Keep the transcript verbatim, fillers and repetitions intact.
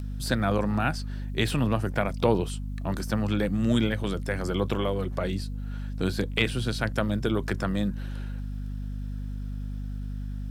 senador más, eso nos va a afectar a todos, aunque estemos le- muy lejos de Texas, del otro lado del país. Entonces, eso es exactamente lo que también